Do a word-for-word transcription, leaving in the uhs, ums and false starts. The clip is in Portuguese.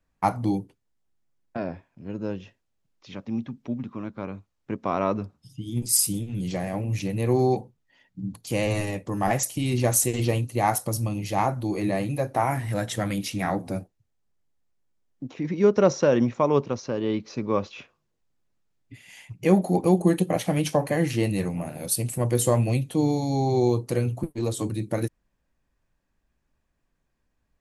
Adobo. É, verdade. Você já tem muito público, né, cara? Preparado. Sim, sim, já é um gênero que é, por mais que já seja, entre aspas, manjado, ele ainda tá relativamente em alta. E e outra série? Me fala outra série aí que você goste. Eu, cu- eu curto praticamente qualquer gênero, mano. Eu sempre fui uma pessoa muito tranquila sobre. pra-